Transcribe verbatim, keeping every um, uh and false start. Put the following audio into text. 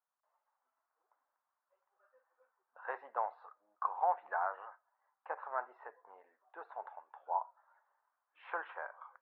Résidence Grand Village, quatre-vingt-dix-sept mille deux cent trente-trois, Schœlcher.